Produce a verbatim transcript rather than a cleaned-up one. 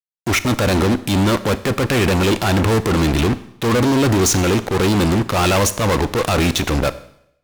ഉഷ്ണതരംഗം ഇന്ന് ഒറ്റപ്പെട്ട ഇടങ്ങളിൽ അനുഭവപ്പെടുമെങ്കിലും തുടർന്നുള്ള ദിവസങ്ങളിൽ കുറയുമെന്നും കാലാവസ്ഥാ വകുപ്പ് അറിയിച്ചിട്ടുണ്ട്.